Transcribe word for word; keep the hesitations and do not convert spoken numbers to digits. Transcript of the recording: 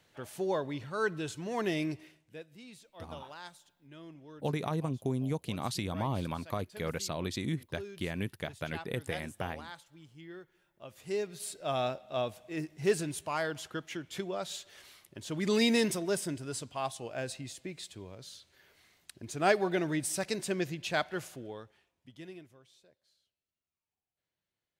four, we heard this morning that these are the last known words. Oli aivan kuin jokin asia maailman kaikkeudessa olisi yhtäkkiä nytkähtänyt eteenpäin. Of his, uh, of his inspired scripture to us. And so we lean in to listen to this apostle as he speaks to us. And tonight we're going to read Second Timothy chapter four, beginning in verse six.